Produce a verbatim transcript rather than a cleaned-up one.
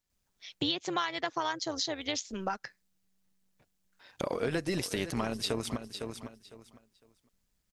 Bir yetimhanede falan çalışabilirsin bak. Ya öyle değil işte yetimhanede çalışma.